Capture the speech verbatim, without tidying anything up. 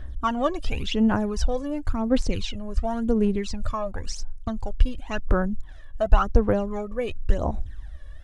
On one occasion, I was holding a conversation with one of the leaders in Congress, Uncle Pete Hepburn, about the railroad rate bill.